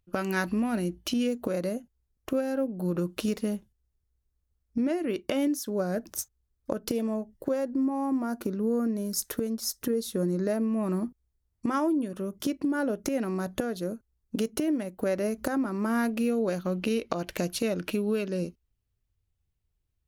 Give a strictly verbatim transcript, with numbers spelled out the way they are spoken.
pa ngat moni tye kwede twero gudo kite. Mary Ainsworth otimo kwed mo ma kilwongo ni Strange Situation i leb munu ma onyuto kit ma lutino matoco gitime kwede ka mamagi owekogi ot kacel ki wele.